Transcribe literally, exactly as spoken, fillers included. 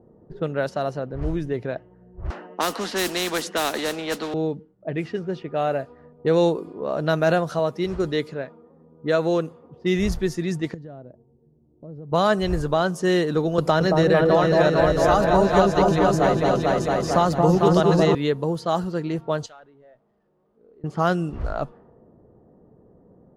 सुन रहा है, सारा सारा दिन मूवीज देख रहा है, आंखों से नहीं बचता, यानी या तो वो एडिक्शन का शिकार है, या वो नामहरम ख़वातीन को देख रहा है, या वो सीरीज पे सीरीज देखा जा रहा है, और ज़बान यानी ज़बान से लोगों को ताने दे रहा है, टॉन्ट कर रहा है, सास बहू को तकलीफ सास बहू को ताने दे रही है, बहू सास को तकलीफ पहुंचा रही है, इंसान